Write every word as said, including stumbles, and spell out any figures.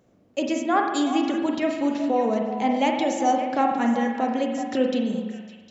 It is not easy to put your foot forward and let yourself come under public scrutiny.